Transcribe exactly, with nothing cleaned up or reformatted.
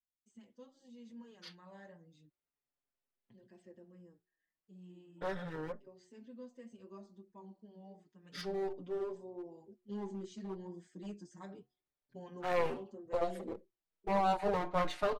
se- todos os dias de manhã, uma laranja no café da manhã. E Aham. eu sempre gostei assim, eu gosto do pão com ovo também, do, do ovo, um ovo mexido, um ovo frito, sabe? Com, no pão É, também. nossa, meu ovo não pode faltar.